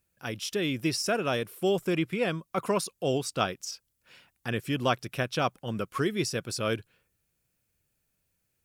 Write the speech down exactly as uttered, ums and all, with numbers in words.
H D this Saturday at four thirty p m across all states. And if you'd like to catch up on the previous episode,